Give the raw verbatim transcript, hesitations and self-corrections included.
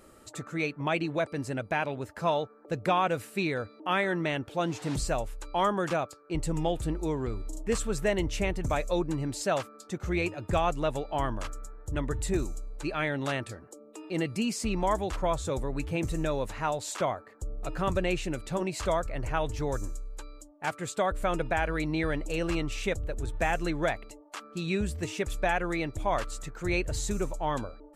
To create mighty weapons in a battle with Kull, the god of fear, Iron Man plunged himself, armored up, into molten Uru. This was then enchanted by Odin himself to create a god-level armor. Number two, the Iron Lantern. In a D C Marvel crossover, we came to know of Hal Stark, a combination of Tony Stark and Hal Jordan. After Stark found a battery near an alien ship that was badly wrecked, he used the ship's battery and parts to create a suit of armor.